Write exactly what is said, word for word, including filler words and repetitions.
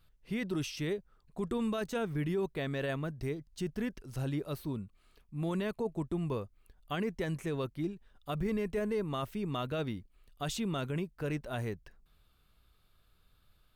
ही दृश्ये कुटुंबाच्या व्हिडिओ कॅमेऱ्यामध्ये चित्रित झाली असून, मोनॅको कुटुंब आणि त्यांचे वकील अभिनेत्याने माफी मागावी अशी मागणी करीत आहेत.